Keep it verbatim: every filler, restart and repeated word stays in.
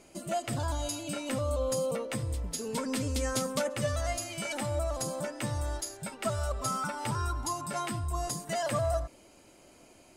दिखाई हो दुनिया बचाई हो ना बाबा भूकंप से हो।